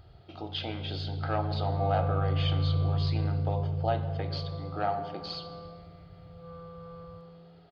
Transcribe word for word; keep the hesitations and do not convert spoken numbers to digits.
Changes in chromosomal aberrations were seen in both flight-fixed and ground-fixed